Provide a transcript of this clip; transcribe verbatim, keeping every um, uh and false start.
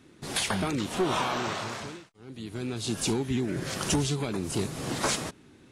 当你不发力的时候，国内场上比分呢是九比五，朱世鹤领先。